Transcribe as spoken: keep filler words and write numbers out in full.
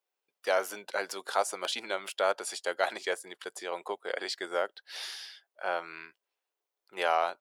da sind halt so krasse Maschinen am Start, dass ich da gar nicht erst in die Platzierung gucke, ehrlich gesagt. Ähm, ja,